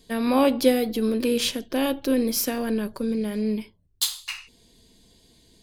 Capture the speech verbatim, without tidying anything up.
na moja jumlisha tatu ni sawa na kumi na nne.